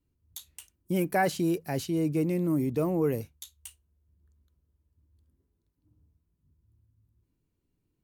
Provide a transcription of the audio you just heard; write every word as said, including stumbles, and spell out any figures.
Yínká ṣe àṣeyege nínú ìdánwò rẹ̀.